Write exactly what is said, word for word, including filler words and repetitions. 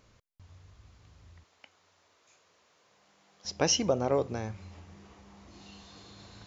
спасибо народное